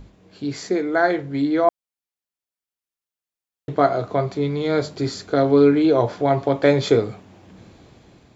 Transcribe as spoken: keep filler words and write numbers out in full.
He said life beyond but a continuous discovery of one potential